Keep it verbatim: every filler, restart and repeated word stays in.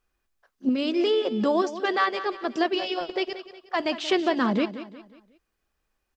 Mainly दोस्त बनाने का मतलब यही होता है कि कनेक्शन बना रहे हो।